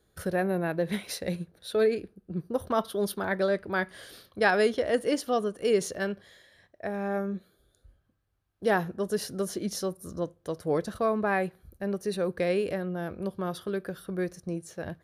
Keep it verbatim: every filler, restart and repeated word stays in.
rennen naar de wc. Sorry, nogmaals onsmakelijk, maar ja, weet je, het is wat het is. En uh, ja, dat is, dat is iets dat, dat, dat hoort er gewoon bij. En dat is oké. Okay. En uh, nogmaals, gelukkig gebeurt het niet uh,